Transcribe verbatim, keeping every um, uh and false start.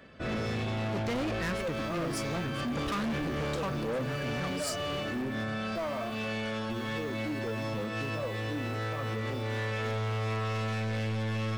The day after the eel's letter from the pond people talked of nothing else.